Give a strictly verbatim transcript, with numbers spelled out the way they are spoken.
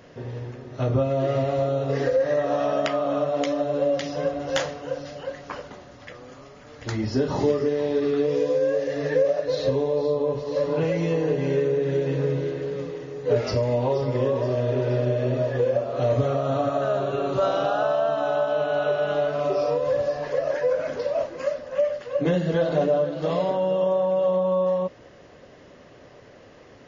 Abba, Ize Chore Sofreye Atone Abba, Mehr Alam No